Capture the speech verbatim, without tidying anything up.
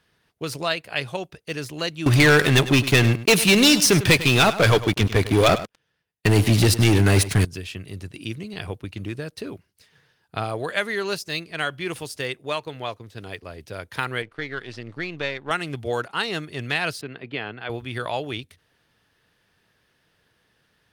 was like. I hope it has led you here and that we can, if you need some picking up, I hope we can pick you up. And if you just need a nice transition into the evening, I hope we can do that too. Uh, wherever you're listening in our beautiful state, welcome, welcome to Nightlight. Uh, Conrad Krieger is in Green Bay running the board. I am in Madison again. I will be here all week.